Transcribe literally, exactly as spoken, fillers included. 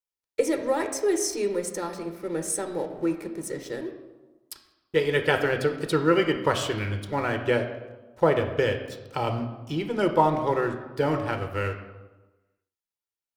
Is it right to assume we're starting from a somewhat weaker position? Yeah, you know, Catherine, it's a, it's a really good question, and it's one I get quite a bit. Um, even though bondholders don't have a vote,